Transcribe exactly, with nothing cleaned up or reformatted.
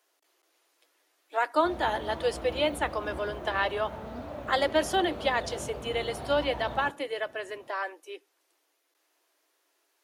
Racconta la tua esperienza come volontario. Alle persone piace sentire le storie da parte dei rappresentanti.